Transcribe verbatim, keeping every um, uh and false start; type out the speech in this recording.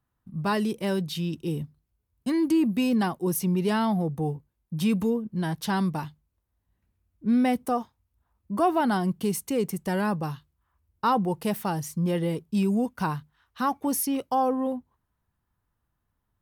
Bali L G A. Ndị bi na osimiri ahụ bụ Jibo na Chamba. Mmetọ. Gọvanọ nke steeti Taraba, Abba Kefas, nyere iwu ka ha kwụsị ọrụ